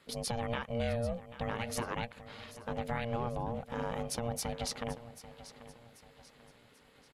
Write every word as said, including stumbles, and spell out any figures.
So they're not new, they're not exotic, uh, they're very normal, uh, and some would say just kind of